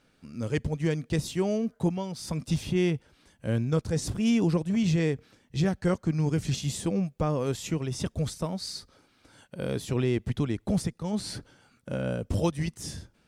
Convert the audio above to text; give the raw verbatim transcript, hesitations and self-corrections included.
répondu à une question, comment sanctifier euh, notre esprit. Aujourd'hui, j'ai, j'ai à cœur que nous réfléchissions par, euh, sur les circonstances, euh, sur les, plutôt les conséquences euh, produites